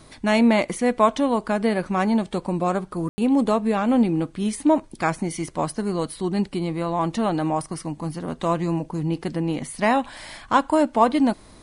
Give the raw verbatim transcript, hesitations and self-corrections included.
Naime, sve je počelo kada je Rahmanjinov tokom boravka u Rimu dobio anonimno pismo, kasnije se ispostavilo od studentkinje violončela na Moskovskom konzervatorijumu koju nikada nije sreo, a koje je podjednako